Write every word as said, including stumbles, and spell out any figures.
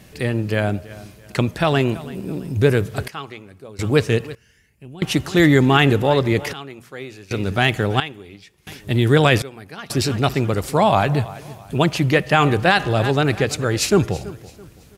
and uh, compelling bit of accounting that goes with it. And once you clear your mind of all of the accounting phrases in the banker language, and you realize, oh my gosh, this is nothing but a fraud, once you get down to that level, then it gets very simple.